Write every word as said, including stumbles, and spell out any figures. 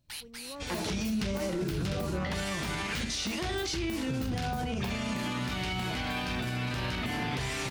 消えるほど信じるのに